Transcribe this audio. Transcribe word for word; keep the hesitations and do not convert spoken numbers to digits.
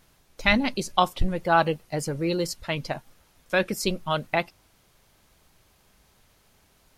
Tanner is often regarded as a realist painter, focusing on accuracy.